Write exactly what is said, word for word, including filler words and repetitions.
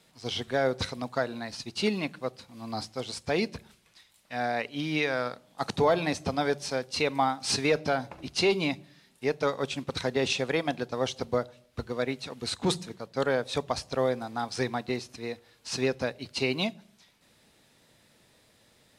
зажигают ханукальный светильник, вот он у нас тоже стоит. И актуальной становится тема света и тени. И это очень подходящее время для того, чтобы поговорить об искусстве, которое все построено на взаимодействии света и тени.